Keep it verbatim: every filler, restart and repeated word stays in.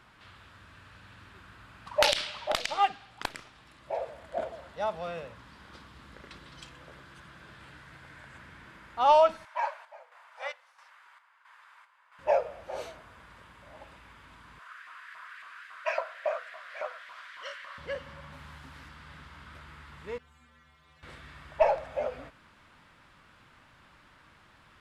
Jawohl. Aus.